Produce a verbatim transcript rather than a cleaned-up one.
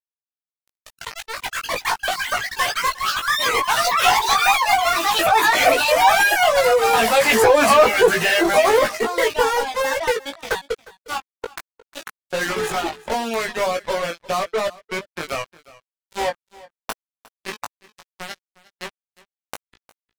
I fucking told you the other day, oh my god, there goes that. Oh my god, alright, that got fifty enough.